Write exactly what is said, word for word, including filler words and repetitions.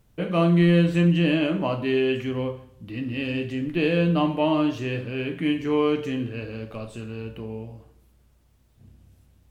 강게 샘제 마데주로 디네 짐데 남반시 근조 진레 가슬도